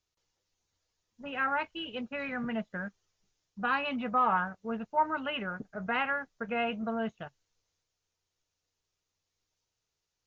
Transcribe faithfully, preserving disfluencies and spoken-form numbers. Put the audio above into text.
The Iraqi Interior Minister, Bayan Jabbar, was a former leader of Badr Brigade militia.